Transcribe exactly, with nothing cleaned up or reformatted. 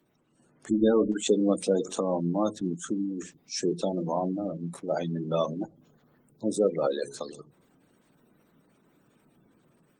في جواب كلمات لا التامات من كل شيطان وعامة من كل عين لامة نزل عليك الله.